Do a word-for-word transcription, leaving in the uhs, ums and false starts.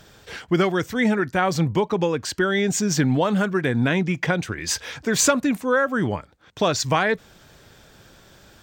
With over three hundred thousand bookable experiences in one hundred ninety countries, there's something for everyone. Plus, Viator